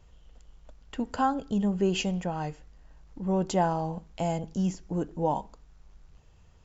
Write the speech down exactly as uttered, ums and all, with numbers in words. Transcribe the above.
Tukang Innovation Drive Rochdale and Eastwood Walk